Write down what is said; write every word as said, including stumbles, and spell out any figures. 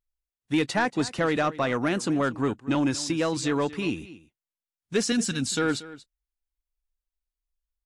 The attack was carried out by a ransomware group known as C L zero P. This incident serves